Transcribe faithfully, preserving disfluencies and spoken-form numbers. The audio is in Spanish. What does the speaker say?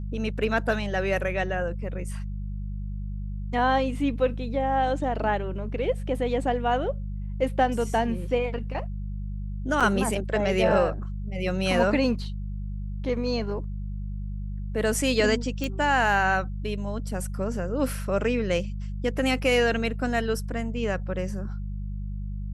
Y mi prima también la había regalado, qué risa. Ay, sí, porque ya, o sea, raro, ¿no crees? Que se haya salvado estando tan Sí. cerca. No, a Es mí más, siempre hasta me dio, ella me dio como miedo. cringe. Qué miedo. Pero sí, yo de Mm, chiquita vi muchas cosas. Uf, horrible. Yo tenía que dormir con la luz prendida por eso.